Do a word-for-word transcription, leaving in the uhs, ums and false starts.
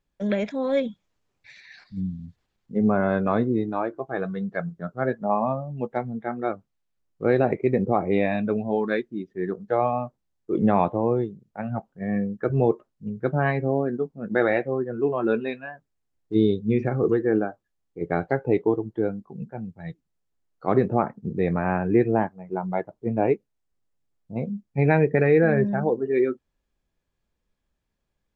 đấy thôi. Ừ. Nhưng mà nói gì nói, có phải là mình cần kiểm soát được nó một trăm phần trăm đâu. Với lại cái điện thoại à, đồng hồ đấy chỉ sử dụng cho tụi nhỏ thôi, đang học à, cấp một, cấp hai thôi, lúc mà bé bé thôi. Còn lúc nó lớn lên á thì như xã hội bây giờ là kể cả các thầy cô trong trường cũng cần phải có điện thoại để mà liên lạc này, làm bài tập trên đấy. Đấy, thành ra thì cái đấy là xã hội Ừ. bây giờ yêu.